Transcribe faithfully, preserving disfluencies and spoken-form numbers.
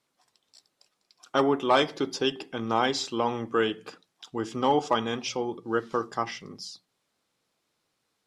I would like to take a nice long break, with no financial repercussions.